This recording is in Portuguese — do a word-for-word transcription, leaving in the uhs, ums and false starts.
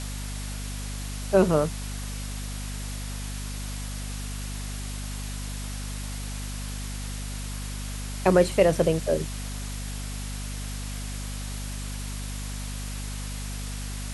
Aham. É uma diferença bem grande.